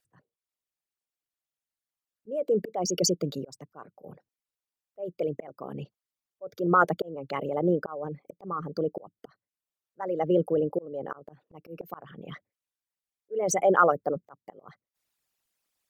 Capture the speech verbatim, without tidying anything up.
Mietin, pitäisikö sittenkin juosta karkuun. Peittelin pelkoani. Potkin maata kengänkärjellä niin kauan, että maahan tuli kuoppa. Välillä vilkuilin kulmien alta, näkyykö farhania. Yleensä en aloittanut tappelua.